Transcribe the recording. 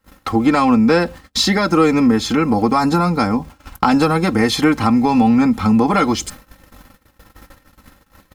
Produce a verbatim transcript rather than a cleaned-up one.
독이 나오는데 씨가 들어있는 매실을 먹어도 안전한가요? 안전하게 매실을 담궈 먹는 방법을 알고 싶습니다.